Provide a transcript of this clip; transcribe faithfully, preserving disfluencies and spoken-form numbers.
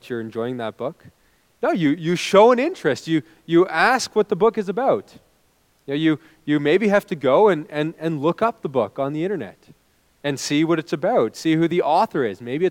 you're enjoying that book. No, you you show an interest. You you ask what the book is about. You know, you you maybe have to go and, and, and look up the book on the internet and see what it's about. See who the author is. Maybe